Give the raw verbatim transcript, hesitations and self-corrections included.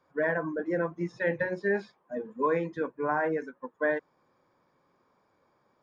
read a million of these sentences. I'm going to apply as a professional.